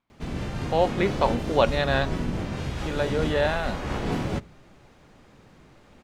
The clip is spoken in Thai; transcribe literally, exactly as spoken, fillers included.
โค้กลิตรสองขวดเนี่ยนะกินอะไรเยอะแยะ